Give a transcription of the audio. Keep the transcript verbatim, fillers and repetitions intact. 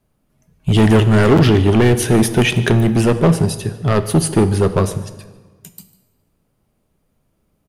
Ядерное оружие является источником не безопасности, а отсутствия безопасности.